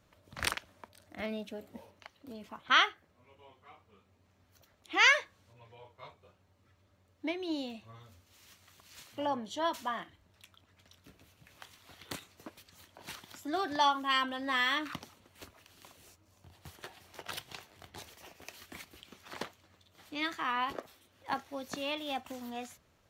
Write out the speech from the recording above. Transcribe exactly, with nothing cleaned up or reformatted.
อันนี้ชุดนี่ฝาฮะฮะไม่มีกล่อมชอบอ่ะสรุปลองทำแล้วนะนี่นะคะอัปโปเชเรียพุงเอส